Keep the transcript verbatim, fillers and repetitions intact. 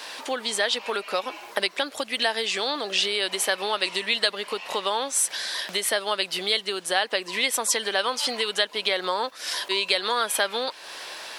pour le visage et pour le corps, avec plein de produits de la région. Donc j'ai des savons avec de l'huile d'abricot de Provence, des savons avec du miel des Hautes-Alpes, avec de l'huile essentielle de lavande fine des Hautes-Alpes également, et également un savon